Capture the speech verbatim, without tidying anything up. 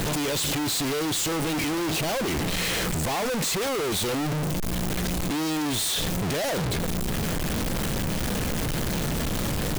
the S P C A serving Erie County. Volunteerism is dead.